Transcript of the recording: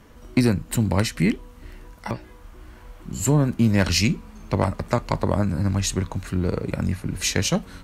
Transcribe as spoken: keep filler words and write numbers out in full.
إذا zum Beispiel Sonnenenergie، طبعا الطاقة طبعا أنا ما يشتبه لكم في يعني في الشاشة